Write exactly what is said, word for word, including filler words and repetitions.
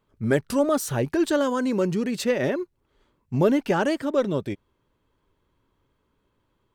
મેટ્રોમાં cycle ચલાવવાની મંજૂરી છે એમ? મને ક્યારેય ખબર નહોતી.